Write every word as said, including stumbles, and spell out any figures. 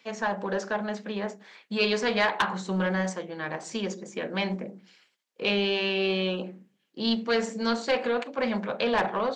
esa de puras carnes frías, y ellos allá acostumbran a desayunar así especialmente. Eh, y pues no sé, creo que por ejemplo el arroz